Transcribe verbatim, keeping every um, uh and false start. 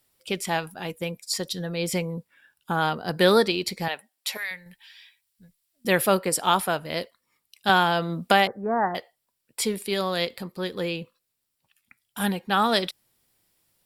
kids have, I think, such an amazing um, ability to kind of turn their focus off of it. Um, but yet to feel it completely unacknowledged.